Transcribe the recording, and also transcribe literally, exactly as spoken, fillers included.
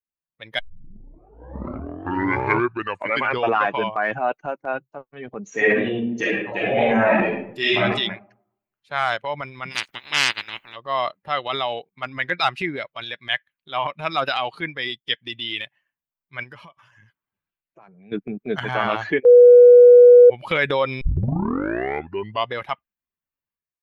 เหมือนกันเป็นอะไรมันอันตรายเกินไปถ้าถ้าถ้าถ้าไม่มีคนเซฟเจ็บเจ็บง่ายจริงจริงใช่เพราะมันมันหนักมากๆนะแล้วก็ถ้าว่าเรามันมันก็ตามชื่ออ่ะวันเล็บแม็กแล้วถ้าเราจะเอาขึ้นไปเก็บดีๆเนี่ยมันก็สั่นหนึกหนึกไปตอนเราขึ้นผมเคยโดนโดนบาร์เบลทับ